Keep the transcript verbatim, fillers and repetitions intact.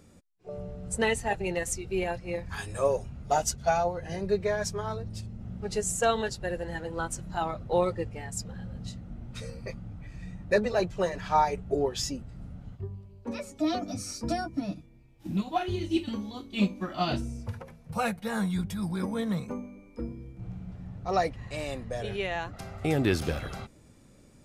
It's nice having an S U V out here. I know. Lots of power and good gas mileage. Which is so much better than having lots of power or good gas mileage. That'd be like playing hide or seek. This game is stupid. Nobody is even looking for us. Pipe down, you two. We're winning. I like and better. Yeah. And is better.